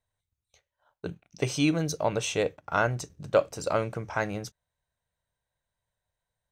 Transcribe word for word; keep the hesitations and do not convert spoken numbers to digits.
The, the humans on the ship and the Doctor's own companions